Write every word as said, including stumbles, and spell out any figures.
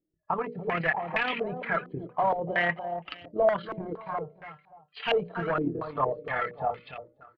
I'm going to find out how many characters are there. Last character, take away the start character.